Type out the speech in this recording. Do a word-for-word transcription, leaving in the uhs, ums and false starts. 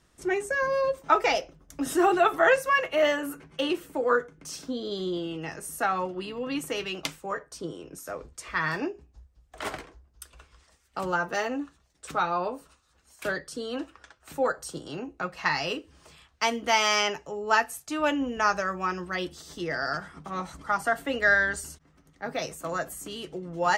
It's myself. Okay, so the first one is a fourteen. So we will be saving fourteen. So ten, eleven, twelve, thirteen, fourteen. Okay. And then let's do another one right here. Oh, cross our fingers. Okay, so let's see what